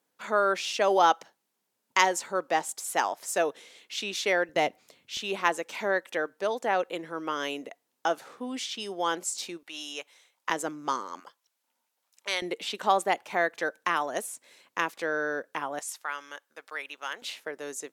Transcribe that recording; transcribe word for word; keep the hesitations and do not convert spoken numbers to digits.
her show up as her best self. So she shared that she has a character built out in her mind of who she wants to be as a mom. And she calls that character Alice, after Alice from the Brady Bunch, for those of